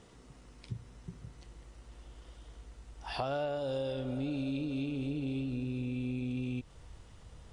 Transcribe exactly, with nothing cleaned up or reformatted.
حميم